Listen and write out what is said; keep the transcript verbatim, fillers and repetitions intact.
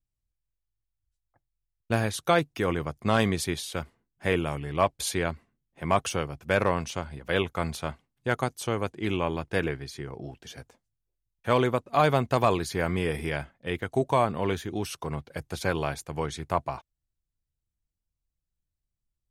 Lähes kaikki olivat naimisissa, heillä oli lapsia, he maksoivat veronsa ja velkansa ja katsoivat illalla televisiouutiset. He olivat aivan tavallisia miehiä, eikä kukaan olisi uskonut, että sellaista voisi tapahtua.